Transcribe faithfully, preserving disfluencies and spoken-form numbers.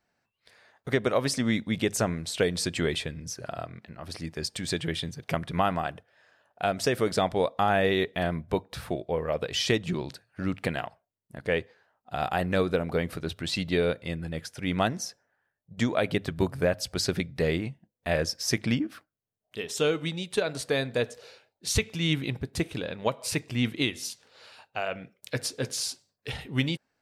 Okay, but obviously we, we get some strange situations, um, and obviously there's two situations that come to my mind. Um, say, for example, I am booked for, or rather a scheduled root canal, okay? Uh, I know that I'm going for this procedure in the next three months. Do I get to book that specific day as sick leave? Yeah, so we need to understand that sick leave in particular and what sick leave is. Um, it's it's we need